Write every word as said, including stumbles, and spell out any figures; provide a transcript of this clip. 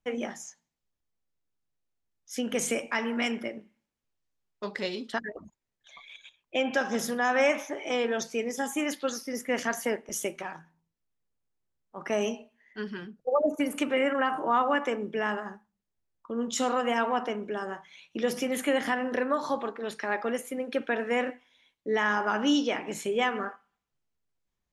días sin que se alimenten. Ok. ¿Sabes? Entonces, una vez eh, los tienes así, después los tienes que dejar secar. ¿Ok? Uh-huh. Luego los tienes que pedir una agua templada, con un chorro de agua templada. Y los tienes que dejar en remojo porque los caracoles tienen que perder la babilla, que se llama,